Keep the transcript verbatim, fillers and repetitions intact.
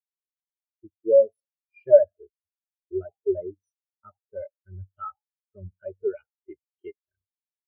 It was shattered like glaze after an attack from hyperactive kittens.